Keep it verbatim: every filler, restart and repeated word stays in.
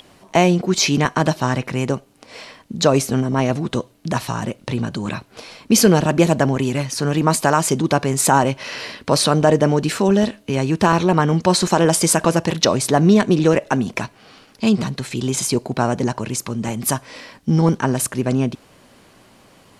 È in cucina a da fare, credo. Joyce non ha mai avuto da fare prima d'ora. Mi sono arrabbiata da morire, sono rimasta là seduta a pensare. Posso andare da Maudie Fowler e aiutarla, ma non posso fare la stessa cosa per Joyce, la mia migliore amica. E intanto Phyllis si occupava della corrispondenza, non alla scrivania di